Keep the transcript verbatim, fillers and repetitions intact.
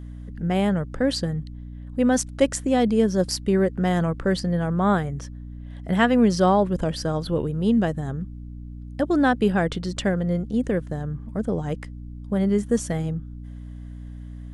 man or person, we must fix the ideas of spirit, man, or person in our minds, and having resolved with ourselves what we mean by them, it will not be hard to determine in either of them, or the like, when it is the same.